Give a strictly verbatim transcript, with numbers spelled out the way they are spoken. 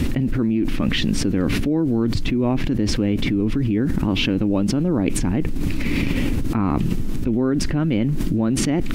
and permute functions. So there are four words, two off to this way, two over here. I'll show the ones on the right side. Um, the words come in one set,